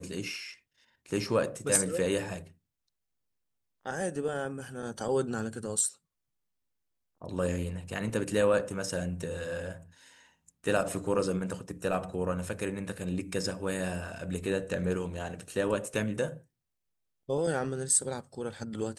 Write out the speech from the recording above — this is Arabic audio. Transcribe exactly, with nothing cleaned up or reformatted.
تلاقيش تلاقيش وقت بس تعمل فيه بقى اي حاجه. عادي بقى يا عم، احنا اتعودنا على كده اصلا. الله يعينك. يعني انت بتلاقي وقت مثلا ت- تلعب في كوره زي ما انت كنت بتلعب كوره؟ انا فاكر ان انت كان ليك كذا هوايه قبل كده بتعملهم، يعني بتلاقي وقت تعمل ده؟ اه يا عم، انا لسه بلعب كورة لحد دلوقتي.